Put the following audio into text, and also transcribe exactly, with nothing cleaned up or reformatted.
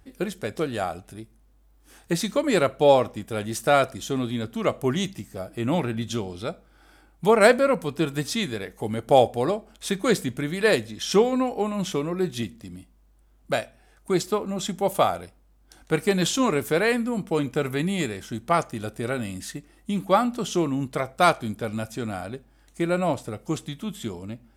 rispetto agli altri. E siccome i rapporti tra gli stati sono di natura politica e non religiosa, vorrebbero poter decidere come popolo se questi privilegi sono o non sono legittimi. Beh, questo non si può fare, perché nessun referendum può intervenire sui patti lateranensi in quanto sono un trattato internazionale che la nostra Costituzione